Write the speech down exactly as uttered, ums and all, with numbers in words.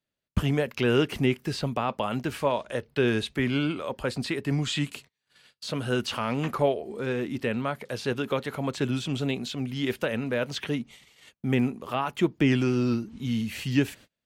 primært glade knægte, som bare brændte for at øh, spille og præsentere det musik, som havde trange kår øh, i Danmark. Altså, jeg ved godt, jeg kommer til at lyde som sådan en, som lige efter anden verdenskrig, men radiobilledet i